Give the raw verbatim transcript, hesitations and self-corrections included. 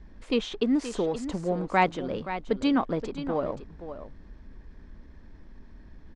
Fish in the Fish sauce in to warm, sauce gradually, to warm gradually, but do not let, but it, do boil. Not let it boil.